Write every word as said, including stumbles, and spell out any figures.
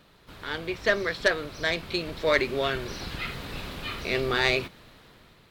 On December seventh, nineteen forty-one, in my